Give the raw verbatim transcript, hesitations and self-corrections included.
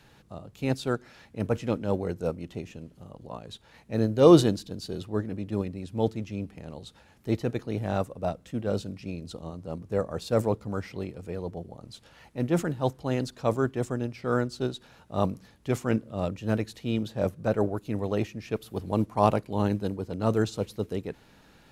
uh, cancer, and, but you don't know where the mutation uh, lies. And in those instances, we're going to be doing these multi-gene panels. They typically have about two dozen genes on them. There are several commercially available ones. And different health plans cover different insurances. Um, different uh, genetics teams have better working relationships with one product line than with another, such that they get